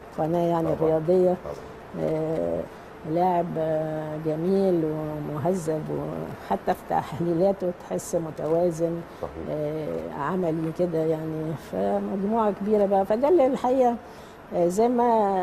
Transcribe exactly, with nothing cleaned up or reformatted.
قناة يعني رياضية، لاعب جميل ومهذب، وحتى في تحليلاته تحس متوازن عملي كده يعني، فمجموعة كبيرة بقى. فده اللي الحقيقة زي ما